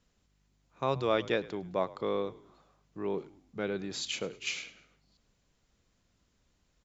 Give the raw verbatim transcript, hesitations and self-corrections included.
how do I get to Barker Road Methodist Church?